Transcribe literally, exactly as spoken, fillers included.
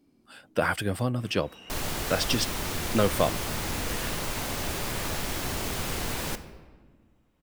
that have to go and find another job. That's just no fun.